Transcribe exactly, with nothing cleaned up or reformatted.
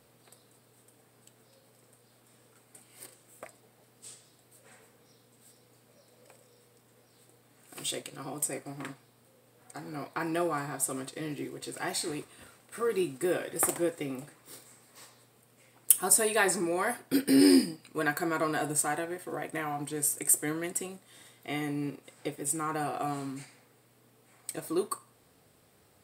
I'm shaking the whole table, huh? I don't know. I know I have so much energy, which is actually pretty good. It's a good thing. I'll tell you guys more when I come out on the other side of it. For right now, I'm just experimenting. And if it's not a, um, a fluke,